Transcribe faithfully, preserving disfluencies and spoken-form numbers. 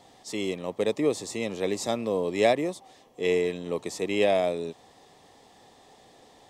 Sí, en lo operativo se siguen realizando diarios, eh, en lo que sería el